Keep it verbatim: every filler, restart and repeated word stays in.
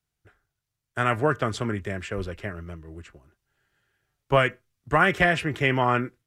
And I've worked on so many damn shows, I can't remember which one. But Brian Cashman came on